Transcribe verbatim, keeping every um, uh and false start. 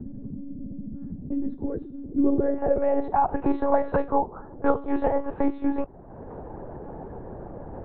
In this course, you will learn how to manage application lifecycle, build user interface using